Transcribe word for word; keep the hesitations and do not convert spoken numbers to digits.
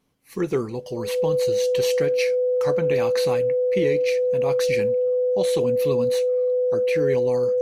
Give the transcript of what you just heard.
Further local responses to stretch, carbon dioxide, pH, and oxygen also influence arteriolar